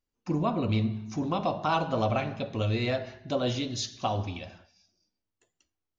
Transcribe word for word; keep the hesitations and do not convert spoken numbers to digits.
Probablement formava part de la branca plebea de la gens Clàudia.